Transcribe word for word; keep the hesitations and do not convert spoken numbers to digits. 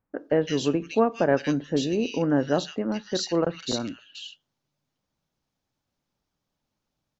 És obliqua per aconseguir unes òptimes circulacions.